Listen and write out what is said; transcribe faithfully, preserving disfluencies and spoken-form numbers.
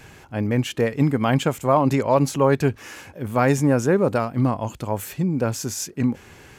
Ein Mensch, der in Gemeinschaft war. Und die Ordensleute weisen ja selber da immer auch darauf hin, dass es im